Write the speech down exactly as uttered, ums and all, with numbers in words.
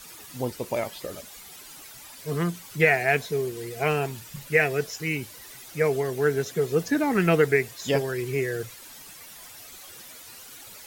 once the playoffs start up. Mm-hmm. Yeah, absolutely. Um, yeah, let's see, yo, where where this goes. Let's hit on another big story yeah. here.